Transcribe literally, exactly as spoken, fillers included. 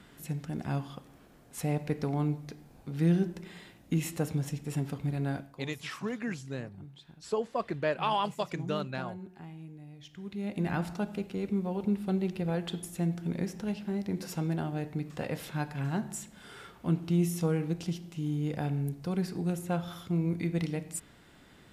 Zentren auch sehr betont wird, ist, dass man sich das einfach mit einer großen And it triggers them so fucking bad. Oh, I'm fucking done now. Eine Studie in Auftrag gegeben worden von den Gewaltschutzzentren österreichweit in Zusammenarbeit mit der F H Graz. Und die soll wirklich die ähm, Todesursachen über die letzten